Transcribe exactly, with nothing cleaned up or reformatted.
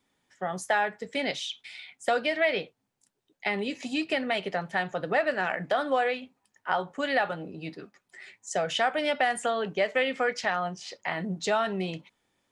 from start to finish. So get ready. And if you can make it on time for the webinar, don't worry, I'll put it up on YouTube. So sharpen your pencil, get ready for a challenge, and join me